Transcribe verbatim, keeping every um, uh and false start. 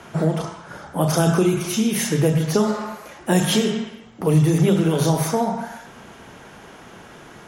Rencontre entre un collectif d'habitants inquiets pour le devenir de leurs enfants